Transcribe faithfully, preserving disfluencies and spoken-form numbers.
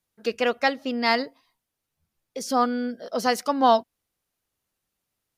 que creo que al final son, o sea, es como